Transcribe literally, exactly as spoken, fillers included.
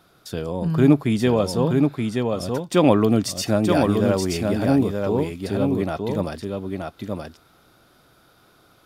음. 그래놓고 이제 와서 그래놓고 이제 와서 어, 특정 언론을 지칭한 게 아니라고 얘기하는 것도 제가 보기엔 앞뒤가 맞 제가 보기엔 앞뒤가 맞.